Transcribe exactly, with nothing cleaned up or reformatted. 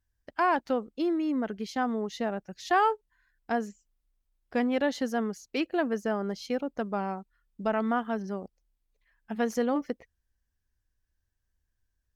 אה, טוב, אם היא מרגישה מאושרת עכשיו, אז כנראה שזה מספיק לה, וזהו, נשאיר אותה ברמה הזאת. אבל זה לא עובד